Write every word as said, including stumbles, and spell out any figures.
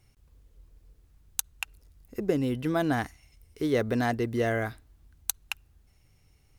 Ebɛn adwuma na eyɛ bena da biara.